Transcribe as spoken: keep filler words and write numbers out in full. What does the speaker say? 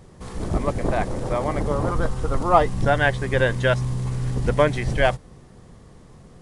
I'm looking backwards, so I want to go a little bit to the right, so I'm actually going to adjust the bungee strap